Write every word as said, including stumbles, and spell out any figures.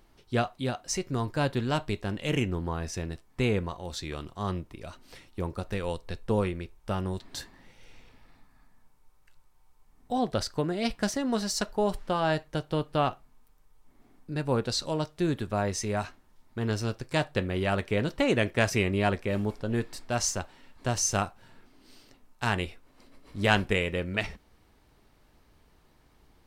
Ja, ja sitten me on käyty läpi tämän erinomaisen teemaosion antia, jonka te ootte toimittanut. Oltaisiko me ehkä semmoisessa kohtaa, että tota, me voitaisiin olla tyytyväisiä, mennään sanoa, että kättemme jälkeen, no teidän käsien jälkeen, mutta nyt tässä, tässä ääni jänteidemme